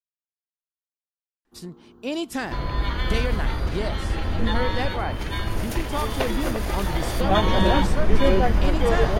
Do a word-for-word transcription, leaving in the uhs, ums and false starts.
Anytime, day or night. Yes, you heard that right. You can talk to a human on the Discovery of Earth anytime.